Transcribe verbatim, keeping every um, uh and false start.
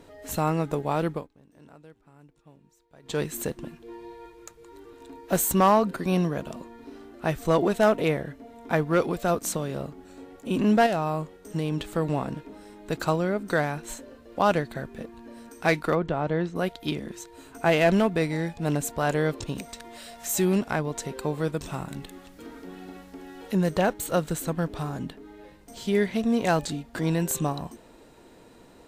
Song of the Water Boatman and Other Pond Poems by Joyce Sidman. A small green riddle. I float without air, I root without soil, eaten by all, named for one, the color of grass, water carpet. I grow daughters like ears, I am no bigger than a splatter of paint. Soon I will take over the pond. In the depths of the summer pond, here hang the algae green and small.